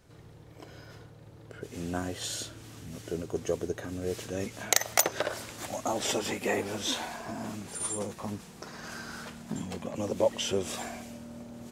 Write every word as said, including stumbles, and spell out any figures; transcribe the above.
Pretty nice. I'm not doing a good job with the camera here today. What else has he gave us um, to work on? And we've got another box of